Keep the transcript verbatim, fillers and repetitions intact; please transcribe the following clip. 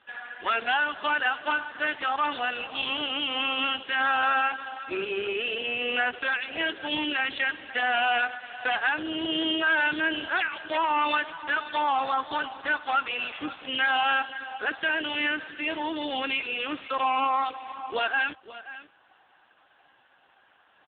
وما خلق الذكر والأنثى إن سعيكم لشتى فأما من أعطى واتقى وصدق بالحسنى فسنيسره لليسرى وأما